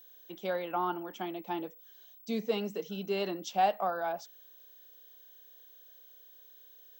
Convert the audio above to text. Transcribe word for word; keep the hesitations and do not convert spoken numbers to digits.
carried it on, and we're trying to kind of do things that he did. And Chet, our uh,